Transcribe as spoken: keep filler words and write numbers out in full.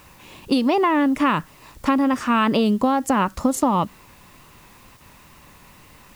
อีกไม่นานค่ะทางธนาคารเองก็จะทดสอบ